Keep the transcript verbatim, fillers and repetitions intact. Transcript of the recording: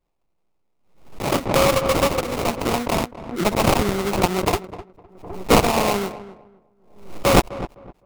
Lo